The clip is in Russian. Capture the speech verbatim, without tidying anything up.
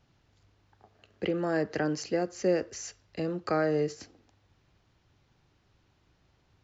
прямая трансляция с мкс